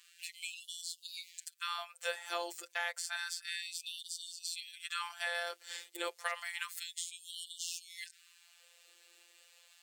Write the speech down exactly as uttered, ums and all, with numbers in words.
Um, the health access is not as easy as you. You don't have, you know, primary, you know, folks, you